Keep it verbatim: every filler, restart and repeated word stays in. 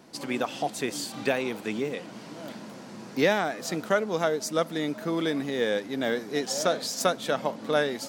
It's to be the hottest day of the year. Yeah, it's incredible how it's lovely and cool in here. You know, it's such such a hot place.